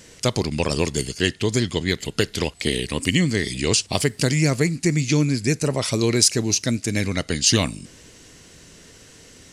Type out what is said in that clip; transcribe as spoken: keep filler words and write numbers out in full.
por un borrador de decreto del gobierno Petro que, en opinión de ellos, afectaría a veinte millones de trabajadores que buscan tener una pensión.